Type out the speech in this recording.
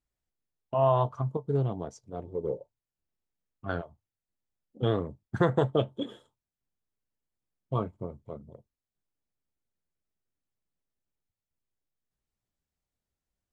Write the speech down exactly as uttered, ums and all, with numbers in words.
ああ、韓国ドラマです。なるほど。はい。うん。はい、はい、はい、はい。